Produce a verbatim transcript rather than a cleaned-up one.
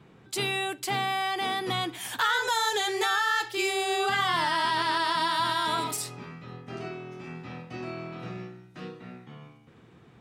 two ten, and then I'm gonna knock you out.